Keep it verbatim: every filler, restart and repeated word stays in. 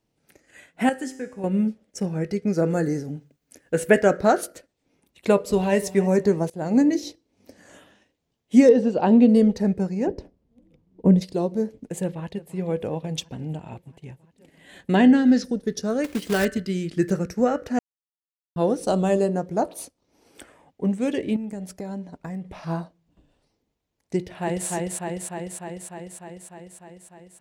Herzlich willkommen zur heutigen Sommerlesung. Das Wetter passt. Ich glaube, so heiß wie heute war es lange nicht. Hier ist es angenehm temperiert und ich glaube, es erwartet Sie heute auch ein spannender Abend hier. Mein Name ist Ruth Wieczorek, ich leite die Literaturabteilung im Haus am Mailänder Platz und würde Ihnen ganz gern ein paar Details, Details, Details, Details, Details, Details, Details, Details